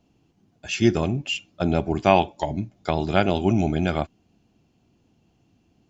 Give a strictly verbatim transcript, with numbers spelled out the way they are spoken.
Així doncs, en abordar el com caldrà en algun moment agafar